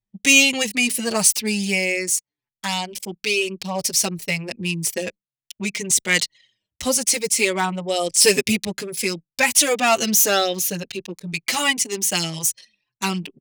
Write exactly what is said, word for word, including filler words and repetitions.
being with me for the last three years and for being part of something that means that we can spread positivity around the world so that people can feel better about themselves, so that people can be kind to themselves. And